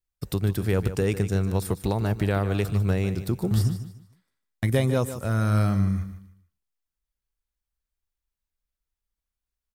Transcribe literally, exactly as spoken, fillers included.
wat tot nu toe voor jou betekent en wat voor plannen heb je daar wellicht nog mee in de toekomst? Mm-hmm. Ik denk dat um,